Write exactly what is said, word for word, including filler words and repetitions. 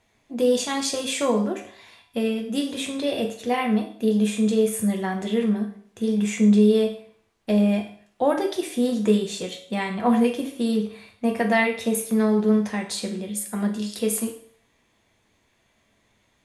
Değişen şey şu olur. E, dil düşünceyi etkiler mi? Dil düşünceyi sınırlandırır mı? Dil düşünceyi... E, oradaki fiil değişir. Yani oradaki fiil ne kadar keskin olduğunu tartışabiliriz. Ama dil kesin...